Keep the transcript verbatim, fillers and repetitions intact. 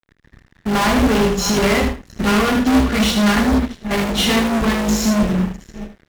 Lai Weijie, Dorothy Krishnan, and Chen Wen-hsi.